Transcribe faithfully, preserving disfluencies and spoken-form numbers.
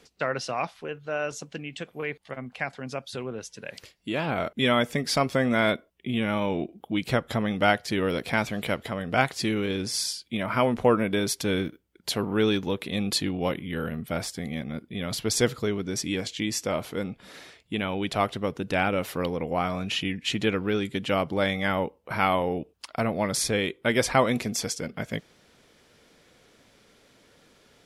start us off with uh, something you took away from Catherine's episode with us today. Yeah. You know, I think something that, you know, we kept coming back to, or that Catherine kept coming back to, is, you know, how important it is to to really look into what you're investing in, you know, specifically with this E S G stuff. And, you know, we talked about the data for a little while, and she she did a really good job laying out how, I don't want to say, I guess how inconsistent, I think,